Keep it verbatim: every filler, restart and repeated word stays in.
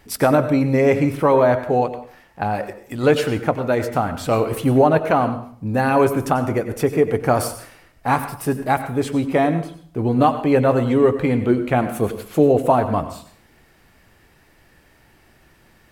It's going to be near Heathrow Airport, uh, literally a couple of days' time. So if you want to come, now is the time to get the ticket, because after to, after this weekend, there will not be another European boot camp for four or five months.